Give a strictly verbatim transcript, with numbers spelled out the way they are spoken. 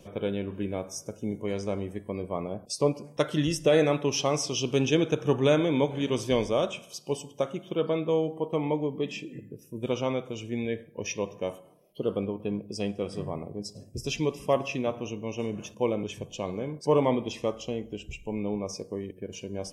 na terenie Lublina z takimi pojazdami wykonywane. Stąd taki list daje nam tą szansę, że będziemy te problemy mogli rozwiązać w sposób taki, które będą potem mogły być wdrażane też w innych ośrodkach, które będą tym zainteresowane. Więc jesteśmy otwarci na to, że możemy być polem doświadczalnym. Sporo mamy doświadczeń, gdyż przypomnę u nas jako pierwsze miasto